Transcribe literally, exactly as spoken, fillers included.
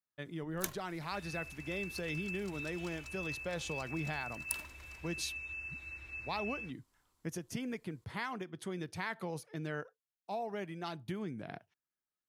You know, we heard Johnny Hodges after the game say he knew when they went Philly special, like we had them, which why wouldn't you? It's a team that can pound it between the tackles, and they're already not doing that.